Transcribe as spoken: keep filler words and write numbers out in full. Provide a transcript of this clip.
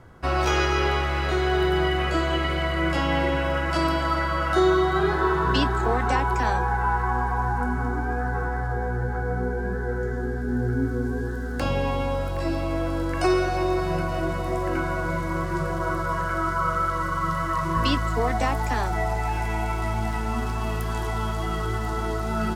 beatport dot com beatport dot com